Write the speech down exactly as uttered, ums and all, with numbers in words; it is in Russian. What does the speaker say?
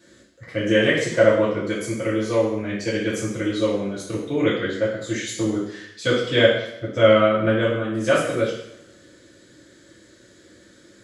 такая диалектика работает, децентрализованные-децентрализованные структуры, то есть, да, как существует. Все-таки это, наверное, нельзя сказать, что